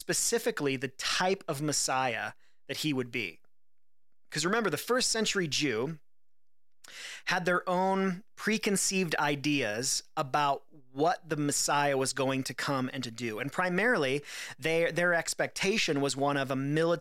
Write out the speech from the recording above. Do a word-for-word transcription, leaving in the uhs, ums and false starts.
specifically the type of Messiah that he would be. Because remember, the first century Jew had their own preconceived ideas about what the Messiah was going to come and to do. And primarily, they, their expectation was one of a military